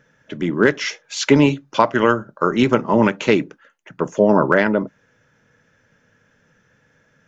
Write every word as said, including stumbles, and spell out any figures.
To be rich, skinny, popular, or even own a cape to perform a random